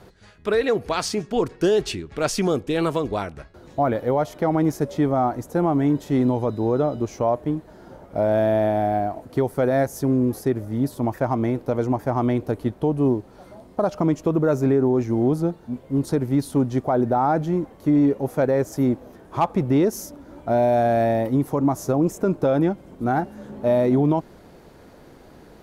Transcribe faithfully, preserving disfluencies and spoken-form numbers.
Para ele é um passo importante para se manter na vanguarda. Olha, eu acho que é uma iniciativa extremamente inovadora do shopping, é, que oferece um serviço, uma ferramenta, através de uma ferramenta que todo, praticamente todo brasileiro hoje usa, um serviço de qualidade que oferece rapidez e é, informação instantânea, né? É, e o no...